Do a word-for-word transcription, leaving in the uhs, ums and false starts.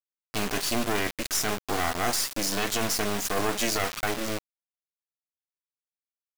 In the Hindu epics and Puranas, his legends and mythologies are highly